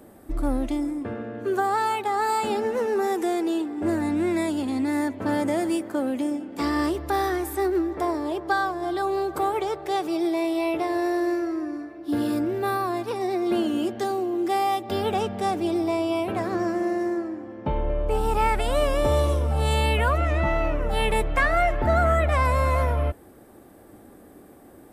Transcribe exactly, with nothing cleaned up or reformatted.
கொடு வாடா என் மகனின் அன்னை என பதவி கொடு. தாய் பாசம் தாய் பாலும் கொடுக்கவில்லையடா, என் மாறில் நீ தூங்க கிடைக்கவில்லையடா. பிறவி ஏழும் எடுத்தால் கூட